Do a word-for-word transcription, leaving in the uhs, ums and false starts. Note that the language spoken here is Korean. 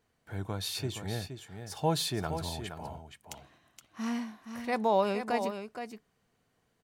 별과 시 중에, 중에 서시 낭송하고 싶어. 아, 그래 뭐 그래 여기까지 뭐 여기까지